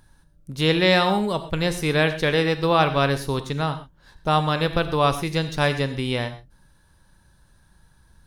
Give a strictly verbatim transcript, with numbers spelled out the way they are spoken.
जेल्लै अऊं अपने सिरै'र चढ़े दे दोआर बारै सोचनां तां मनै पर दोआसी जन छाई जंदी ऐ।